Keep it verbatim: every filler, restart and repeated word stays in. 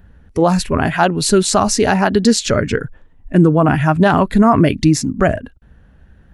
The last one I had was so saucy I had to discharge her, and the one I have now cannot make decent bread.